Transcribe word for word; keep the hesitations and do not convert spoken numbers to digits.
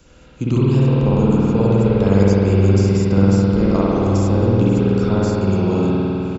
You don't have a problem with four different direct payment systems spread out over seven different cards in your wallet.